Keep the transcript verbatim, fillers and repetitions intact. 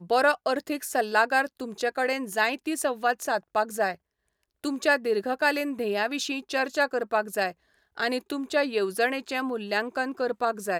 बरो अर्थीक सल्लागार तुमचे कडेन जायतीं संवाद सादपाक जाय, तुमच्या दीर्घकालीन ध्येयां विशीं चर्चा करपाक जाय आनी तुमच्या येवजणेचें मुल्यांकन करपाक जाय.